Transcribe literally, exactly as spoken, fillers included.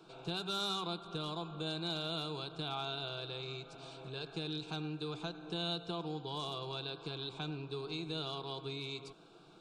تباركت ربنا وتعاليت، لك الحمد حتى ترضى ولك الحمد إذا رضيت.